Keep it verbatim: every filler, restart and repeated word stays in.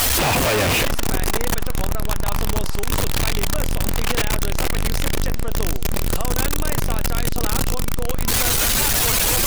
แต่นี้เป็นเจ้าของรางวัลดาวซันโวสูงสุดไทยลีกเมื่อสองปีที่แล้วโดยซัดไปถึงสิบเจ็ดประตูเขานั้นไม่สะใจฉลามชนโกอินเตอร์